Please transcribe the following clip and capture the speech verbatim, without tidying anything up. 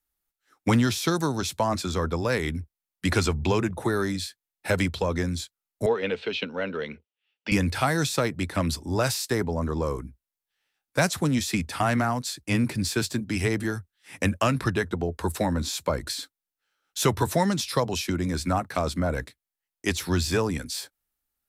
When your server responses are delayed because of bloated queries, heavy plugins, or inefficient rendering, the entire site becomes less stable under load. That's when you see timeouts, inconsistent behavior, and unpredictable performance spikes. So performance troubleshooting is not cosmetic, it's resilience.